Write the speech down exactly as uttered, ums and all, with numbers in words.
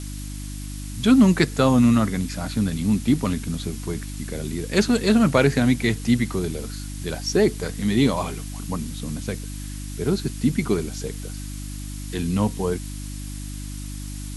Yo nunca he estado en una organización de ningún tipo en el que no se puede criticar al líder. Eso, eso me parece a mí que es típico de, los, de las sectas. Y me digo, oh, los mormones no son una secta. Pero eso es típico de las sectas. El no poder